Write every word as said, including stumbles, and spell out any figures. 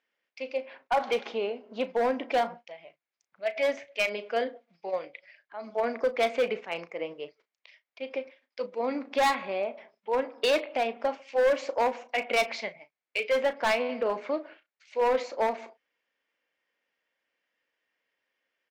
ठीक है। अब देखिए ये बॉन्ड क्या होता है, व्हाट इज केमिकल बॉन्ड, हम बॉन्ड को कैसे डिफाइन करेंगे। ठीक है, तो बॉन्ड क्या है, बॉन्ड एक टाइप का फोर्स ऑफ अट्रैक्शन है, it is a kind of force of